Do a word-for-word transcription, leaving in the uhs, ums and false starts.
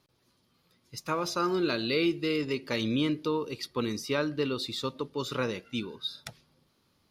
Está basado en la ley de decaimiento exponencial de los isótopos radiactivos.